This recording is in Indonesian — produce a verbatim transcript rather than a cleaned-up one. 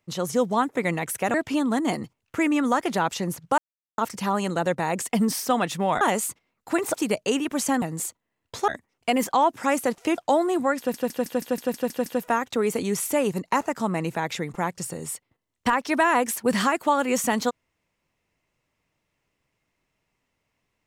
you'll want for your next getaway, European linen, premium luggage options, soft Italian leather bags, and so much more. Plus, Quince fifty to eighty percent plus, and is all priced at fifty. Only works with factories that use safe and ethical manufacturing practices. Pack your bags with high-quality essentials.